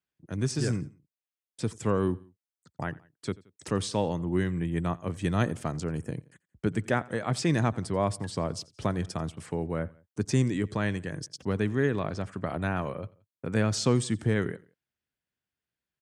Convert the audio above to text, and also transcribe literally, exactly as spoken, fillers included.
And this isn't yeah. to throw like to throw salt on the wound of United fans or anything. But the gap, I've seen it happen to Arsenal sides plenty of times before, where the team that you're playing against, where they realise after about an hour that they are so superior,